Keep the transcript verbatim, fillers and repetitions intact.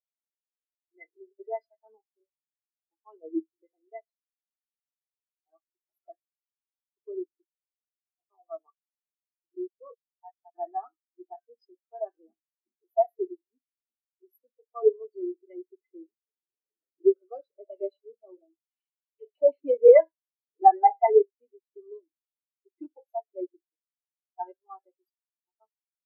نبتدي عشان نحن نحاول نجيب بتنجح on va voir. Le taux à Kabbalah est appelé ce Kolavia. Et ça, c'est le but. Et c'est pourquoi le mot il a été créé. Le Kvosh est agaché à Olam. C'est conquérir la matérialité de ce monde. C'est que pour ça qu'il a été créé. Ça répond à ta question.